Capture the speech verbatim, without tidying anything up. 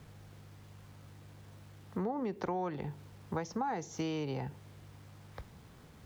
муми тролли восьмая серия